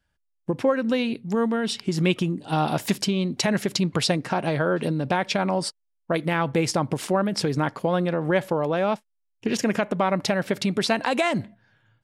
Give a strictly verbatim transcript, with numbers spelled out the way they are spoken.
Reportedly, rumors, he's making uh, a fifteen, ten or fifteen percent cut, I heard, in the back channels right now based on performance. So he's not calling it a riff or a layoff. They're just going to cut the bottom ten or fifteen percent again.